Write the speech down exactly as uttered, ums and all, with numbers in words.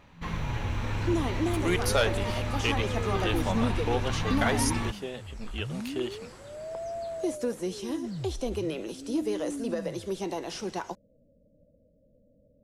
Nein, nein, frühzeitig predigten reformatorische Geistliche in ihren Kirchen. Bist du sicher? Ich denke nämlich, dir wäre es lieber, wenn ich mich an deiner Schulter auf...